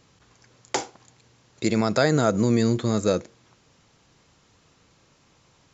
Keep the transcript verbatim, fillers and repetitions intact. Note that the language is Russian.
перемотай на одну минуту назад